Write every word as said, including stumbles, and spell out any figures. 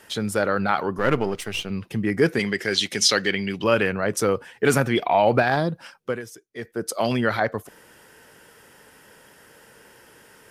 that are not regrettable attrition can be a good thing because you can start getting new blood in, right? So it doesn't have to be all bad, but it's if it's only your high performance